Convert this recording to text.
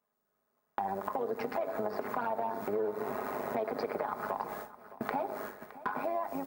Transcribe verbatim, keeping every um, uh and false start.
and the caller that you take from the supply that you make a ticket out for. Okay? Here, here.